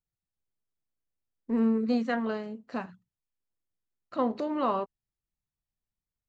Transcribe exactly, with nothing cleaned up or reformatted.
อืมดีจังเลยค่ะของตุ้มเหรอ